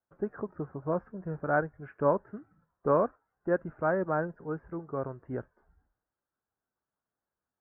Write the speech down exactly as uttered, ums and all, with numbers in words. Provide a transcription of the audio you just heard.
Artikel zur Verfassung der Vereinigten Staaten dar, der die freie Meinungsäußerung garantiert.